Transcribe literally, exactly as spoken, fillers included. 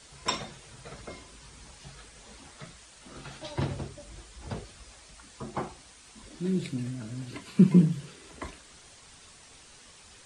Nicht mehr.